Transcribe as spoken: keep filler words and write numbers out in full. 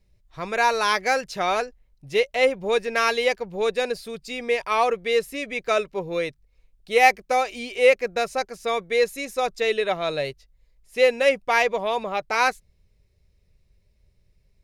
हमरा लागल छल जे एहि भोजनालयक भोजन सूचीमे आओर बेसी विकल्प होयत किएक तँ ई एक दशकसँ बेसीसँ चलि रहल अछि। से नहि पाबि हम हताश।